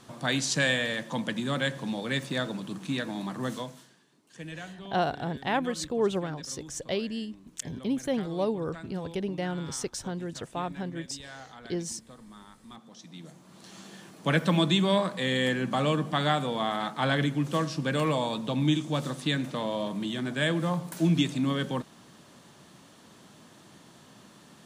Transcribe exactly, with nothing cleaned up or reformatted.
Países competidores como Grecia, como Turquía, como Marruecos. Uh, an average score is around six eighty, and anything lower, you know, getting down in the six hundreds or five hundreds, is. Por estos motivos, el valor pagado a, al agricultor superó los dos mil cuatrocientos millones de euros, un diecinueve por ciento.